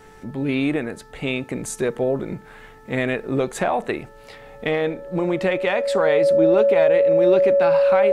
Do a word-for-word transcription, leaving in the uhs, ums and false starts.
bleed and it's pink and stippled and, and it looks healthy. And when we take x-rays, we look at it and we look at the height